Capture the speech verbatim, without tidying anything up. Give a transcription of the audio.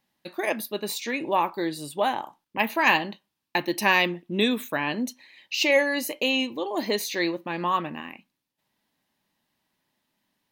the cribs with the streetwalkers as well. My friend, at the time new friend, shares a little history with my mom and I.